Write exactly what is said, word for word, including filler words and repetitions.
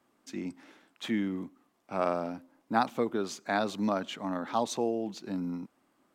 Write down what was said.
to uh, not focus as much on our households and